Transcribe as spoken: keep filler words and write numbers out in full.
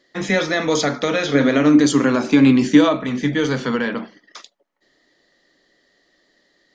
Evidencias de ambos actores revelaron que su relación inició a principios de febrero.